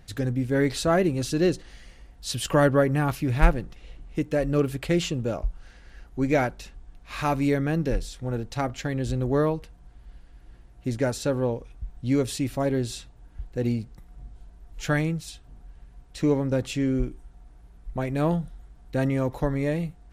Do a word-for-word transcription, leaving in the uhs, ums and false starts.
It's going to be very exciting. Yes, it is. Subscribe right now if you haven't. Hit that notification bell. We got Javier Mendez, one of the top trainers in the world. He's got several U F C fighters that he trains. Two of them that you might know, Daniel Cormier